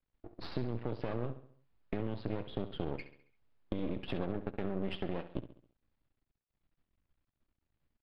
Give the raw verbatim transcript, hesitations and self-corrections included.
se não fosse ela, eu não seria a pessoa que sou hoje. E, e possivelmente até não estaria aqui.